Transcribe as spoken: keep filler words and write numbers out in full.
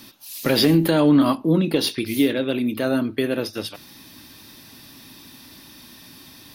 Presenta una única espitllera delimitada amb pedres d'esbarzer.